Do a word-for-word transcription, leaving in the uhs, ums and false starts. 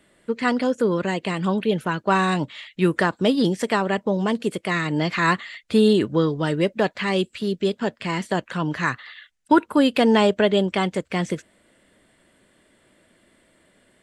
ทุกท่านเข้าสู่รายการห้องเรียนฟ้ากว้างอยู่กับแม่หญิงสกาวรัตน์วงศ์มั่นกิจการนะคะที่ ดับเบิลยู ดับเบิลยู ดับเบิลยู ดอท ไทย พี บี เอส พอดแคสต์ ดอท คอม ค่ะพูดคุยกันในประเด็นการจัดการศึกษา